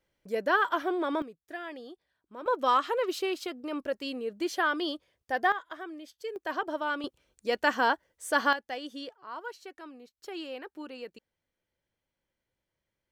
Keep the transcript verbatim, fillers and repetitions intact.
यदा अहं मम मित्राणि मम वाहनविशेषज्ञं प्रति निर्दिशामि तदा अहं निश्चिन्तः भवामि, यतः सः तैः आवश्यकं निश्चयेन पूरयति।